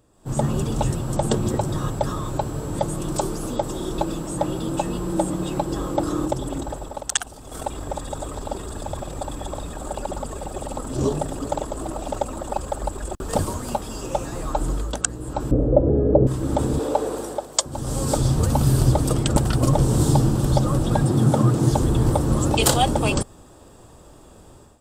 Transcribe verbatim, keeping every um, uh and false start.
Anxiety Treatment Center dot com. That's the O C D and Anxiety Treatment Center dot com. In one point